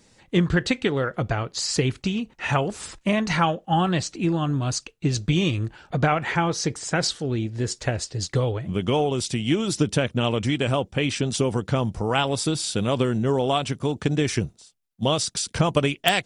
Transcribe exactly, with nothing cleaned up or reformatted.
in particular about safety, health, and how honest Elon Musk is being about how successfully this test is going. The goal is to use the technology to help patients overcome paralysis and other neurological conditions. Musk's company X